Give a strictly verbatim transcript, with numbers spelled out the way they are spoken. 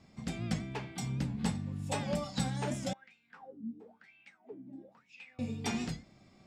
For us